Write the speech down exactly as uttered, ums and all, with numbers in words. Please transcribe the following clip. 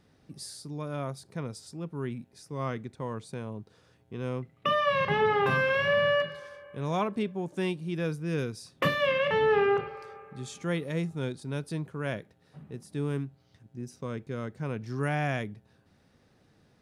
uh, kind of slippery slide guitar sound, you know. And a lot of people think he does this, just straight eighth notes, and that's incorrect. It's doing this like uh, kind of dragged